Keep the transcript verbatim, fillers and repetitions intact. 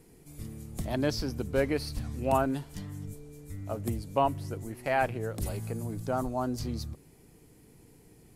And this is the biggest one of these bumps that we've had here at Lakin. We've done onesies